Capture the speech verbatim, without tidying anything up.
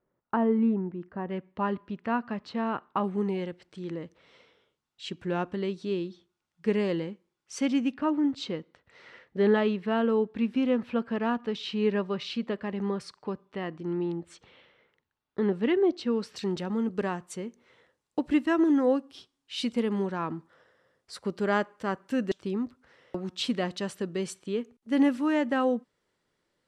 al limbii care palpita ca cea a unei reptile, și ploapele ei, grele, se ridicau încet, dând la iveală o privire înflăcărată și răvășită care mă scotea din minți. În vreme ce o strângeam în brațe, o priveam în ochi și tremuram, scuturat atât de timp a ucide această bestie de nevoia de a o